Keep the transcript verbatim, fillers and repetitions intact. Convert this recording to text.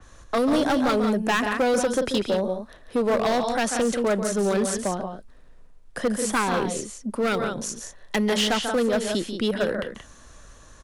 Only among the back rows of the people, who were all pressing towards the one spot, could sighs, groans, and the shuffling of feet be heard.